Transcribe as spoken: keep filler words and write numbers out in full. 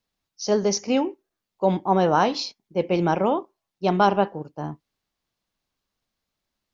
Se'l descriu com home baix, de pell marró i amb barba curta.